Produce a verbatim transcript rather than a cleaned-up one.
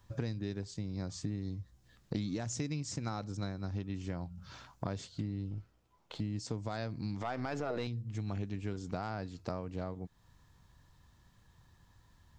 aprender assim, a se e a serem ensinados, né, na religião. Eu acho que que isso vai vai mais além de uma religiosidade e tal, de algo.